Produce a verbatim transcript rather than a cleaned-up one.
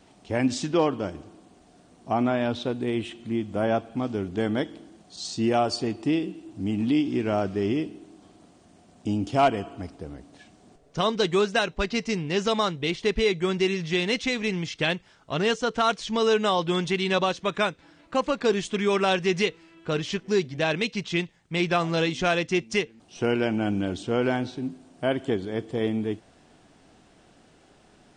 Kendisi de oradaydı. Anayasa değişikliği dayatmadır demek, siyaseti, milli iradeyi inkar etmek demektir. Tam da gözler paketin ne zaman Beştepe'ye gönderileceğine çevrilmişken anayasa tartışmalarını aldı önceliğine başbakan. Kafa karıştırıyorlar dedi. Karışıklığı gidermek için meydanlara işaret etti. Söylenenler söylensin, herkes eteğinde